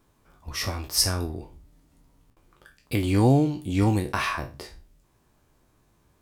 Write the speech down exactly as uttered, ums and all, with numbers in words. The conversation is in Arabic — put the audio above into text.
وشو عم تساووا؟ اليوم يوم الأحد،